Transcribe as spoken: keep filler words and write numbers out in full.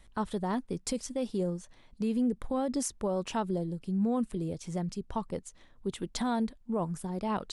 After that, they took to their heels, leaving the poor despoiled traveller looking mournfully at his empty pockets, which were turned wrong side out.